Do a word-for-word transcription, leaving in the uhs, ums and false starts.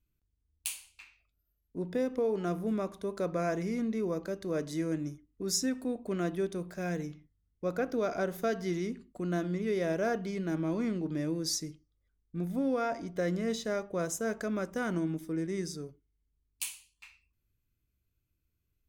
Upepo unavuma kutoka bahari Hindi wakati wa jioni. Usiku kuna joto kali. Wakati wa alfajiri kuna milio ya radi na mawingu meusi. Mvua itanyesha kwa saa kama tano mfululizo.